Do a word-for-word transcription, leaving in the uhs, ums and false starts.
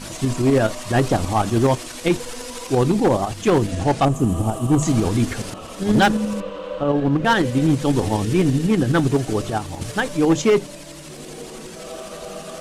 实质主义来讲的话，就是说，哎，我如果救你或帮助你的话，一定是有利可图。嗯、那呃，我们刚才林林总总哦，念念了那么多国家哦，那有些